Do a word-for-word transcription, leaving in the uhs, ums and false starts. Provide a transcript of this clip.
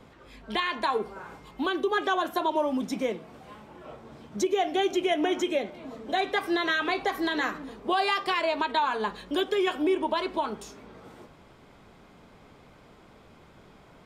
daa daw man duma dawal sama moroomu jigéen jigéen ngay jigéen may jigéen ngay taf nanaa may taf nanaa boo yaakaaree ma dawal la nga tëyax miir bu bari pont